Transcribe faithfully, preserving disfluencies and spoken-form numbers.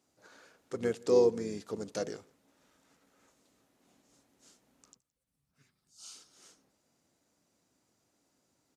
poner todos mis comentarios.